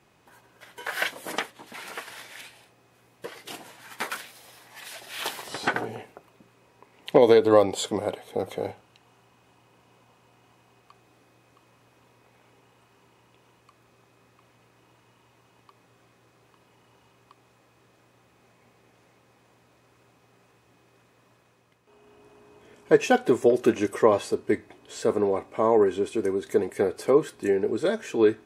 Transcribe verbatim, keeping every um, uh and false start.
Oh, they're on the schematic, okay. I checked the voltage across the big seven watt power resistor that was getting kind of toasty, and it was actually